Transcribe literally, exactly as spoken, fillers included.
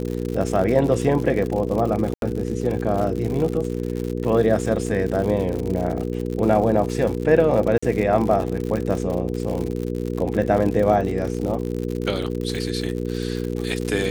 Ya sabiendo siempre que puedo tomar las mejores decisiones cada diez minutos, podría hacerse también una, una buena opción. Pero me parece que ambas respuestas son, son completamente válidas, ¿no? Claro, sí, sí, sí. Este,